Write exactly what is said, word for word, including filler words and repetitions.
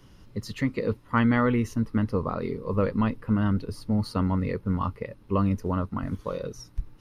It's a trinket of primarily sentimental value, although it might command a small sum on the open market, belonging to one of my employers.